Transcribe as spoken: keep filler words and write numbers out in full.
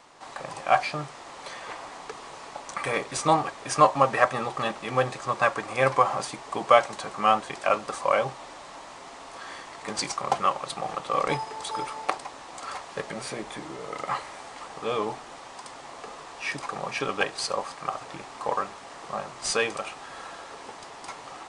Okay, action. Okay, it's not it's not might be happening not everything's not happening here, but as you go back into the command, we add the file. You can see it's coming now. It's momentary. It's good. I can say to uh, hello. Should come on. Should update itself automatically. Corin. Right. Save it.